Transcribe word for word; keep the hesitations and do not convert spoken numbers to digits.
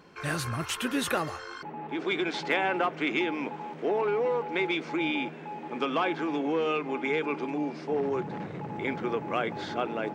There's much to discover. If we can stand up to him, all Europe may be free, and the light of the world will be able to move forward into the bright sunlight.